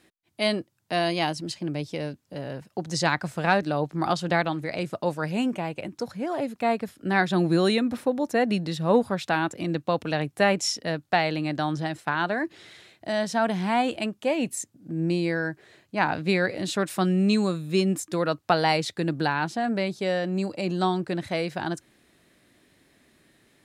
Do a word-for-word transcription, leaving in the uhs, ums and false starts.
En uh, ja, het is misschien een beetje uh, op de zaken vooruitlopen. Maar als we daar dan weer even overheen kijken en toch heel even kijken naar zo'n William bijvoorbeeld, hè, die dus hoger staat in de populariteitspeilingen uh, dan zijn vader. Uh, zouden hij en Kate meer, ja, weer een soort van nieuwe wind door dat paleis kunnen blazen? Een beetje nieuw elan kunnen geven aan het